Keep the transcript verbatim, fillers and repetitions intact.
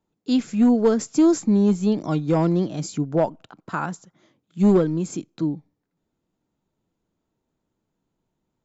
If you were still sneezing or yawning as you walked past, you will miss it too.